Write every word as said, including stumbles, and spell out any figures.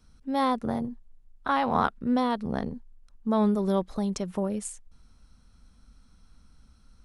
"Madeline, I want Madeline," moaned the little plaintive voice.